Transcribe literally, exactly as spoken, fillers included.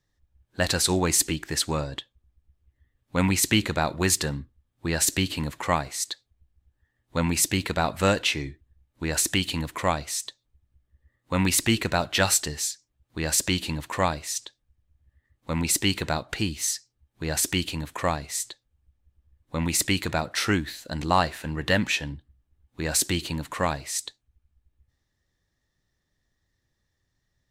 Let us always speak this word. When we speak about wisdom, we are speaking of Christ. When we speak about virtue, we are speaking of Christ. When we speak about justice, we are speaking of Christ. When we speak about peace, we are speaking of Christ. When we speak about truth and life and redemption, we are speaking of Christ.